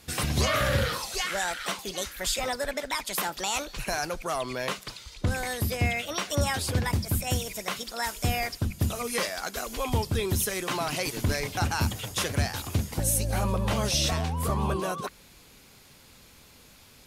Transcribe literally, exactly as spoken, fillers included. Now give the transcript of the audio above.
Well, thank you, Nate, for sharing a little bit about yourself, man. No problem, man. Was there anything else you would like to say to the people out there? Oh, yeah, I got one more thing to say to my haters, babe. Check it out. See, I'm a Martian from another